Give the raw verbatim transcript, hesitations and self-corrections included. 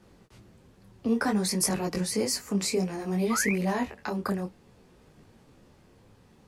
Un canó sense retrocés funciona de manera similar a un canó